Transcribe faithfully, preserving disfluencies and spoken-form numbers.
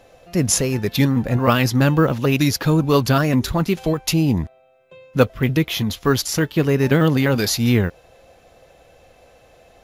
did say that Yoon Bin-raes, member of Ladies Code, will die in twenty fourteen. The predictions first circulated earlier this year.